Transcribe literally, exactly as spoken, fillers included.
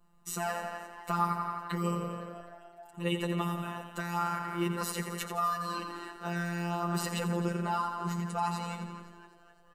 se tak, který tady máme, tak jedna z těch očkování, uh, myslím, že Moderna už vytváří